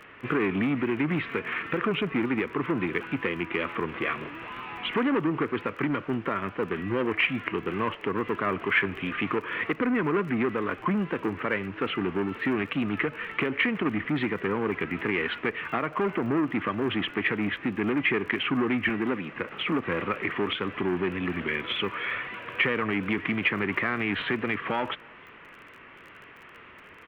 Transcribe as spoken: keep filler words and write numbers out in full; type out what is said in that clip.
libri e riviste per consentirvi di approfondire i temi che affrontiamo. Sfogliamo dunque questa prima puntata del nuovo ciclo del nostro rotocalco scientifico e prendiamo l'avvio dalla quinta conferenza sull'evoluzione chimica che al Centro di Fisica Teorica di Trieste ha raccolto molti famosi specialisti delle ricerche sull'origine della vita, sulla Terra e forse altrove nell'universo. C'erano i biochimici americani Sidney Fox,